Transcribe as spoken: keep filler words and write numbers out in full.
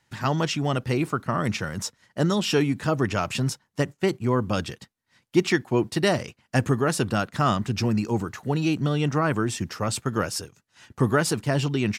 how much you want to pay for car insurance, and they'll show you coverage options that fit your budget. Get your quote today at Progressive dot com to join the over twenty-eight million drivers who trust Progressive. Progressive Casualty Insurance